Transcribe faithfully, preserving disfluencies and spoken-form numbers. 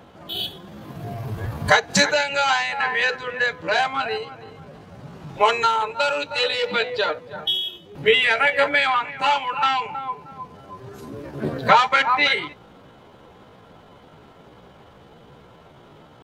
ఖచ్చితంగా ఆయన మీద ఉండే ప్రేమని మొన్న అందరూ తెలియపరిచారు. మీ వెనక మేమంతా ఉన్నాం కాబట్టి